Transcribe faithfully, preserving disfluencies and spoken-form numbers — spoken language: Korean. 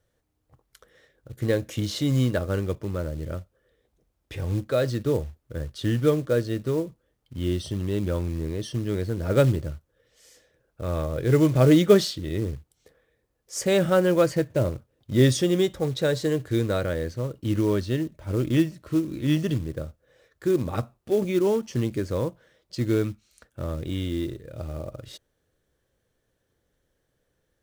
그냥 귀신이 나가는 것뿐만 아니라 병까지도, 질병까지도 예수님의 명령에 순종해서 나갑니다. 어, 여러분, 바로 이것이 새 하늘과 새 땅, 예수님이 통치하시는 그 나라에서 이루어질 바로 일, 그 일들입니다. 그 맛보기로 주님께서 지금 어, 이 어,